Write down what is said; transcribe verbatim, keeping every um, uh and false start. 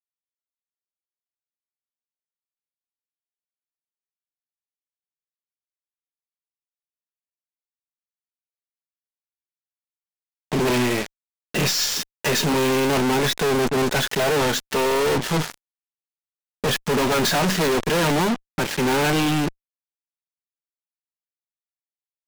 Es, es muy normal esto que me preguntas, claro, esto uf, es puro cansancio, yo creo, ¿no? Al final